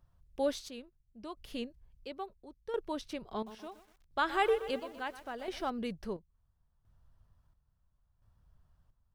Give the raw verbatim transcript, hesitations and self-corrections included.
পশ্চিম, দক্ষিণ এবং উত্তর পশ্চিম অংশ পাহাড়ি এবং গাছপালায় সমৃদ্ধ।